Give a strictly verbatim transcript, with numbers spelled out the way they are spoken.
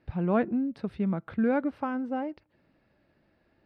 ein paar Leuten zur Firma Klöhr gefahren seid.